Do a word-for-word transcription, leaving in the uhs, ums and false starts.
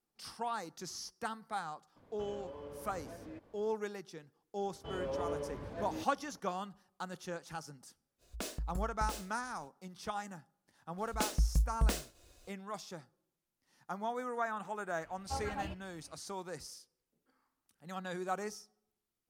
tried to stamp out all faith, all religion, all spirituality. But Hodger's gone and the church hasn't. And what about Mao in China? And what about Stalin in Russia? And while we were away on holiday on C N N News, I saw this. Anyone know who that is?